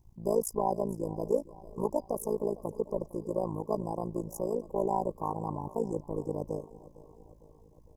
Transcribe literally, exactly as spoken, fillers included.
பெல்ஸ்வாதம் என்பது முகத்தசைகளை கட்டுப்படுத்துகிற முக நரம்பின் செயல் கோளாறு காரணமாக ஏற்படுகிறது.